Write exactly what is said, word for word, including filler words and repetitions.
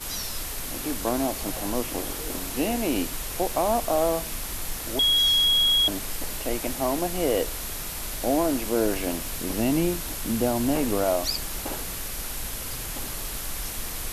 I do burn out some commercials. Vinny! Uh-oh. Taking home a hit. Orange version. Vinny Del Negro.